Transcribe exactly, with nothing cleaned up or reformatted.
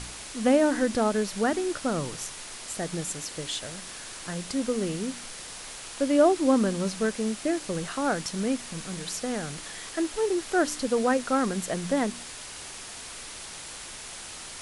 "They are her daughter's wedding clothes," said Missus Fisher, "I do believe," for the old woman was working fearfully hard to make them understand, and pointing first to the white garments and then